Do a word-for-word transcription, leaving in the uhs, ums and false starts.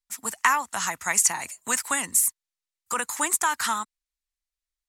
without the high price tag with Quince. Go to quince dot com.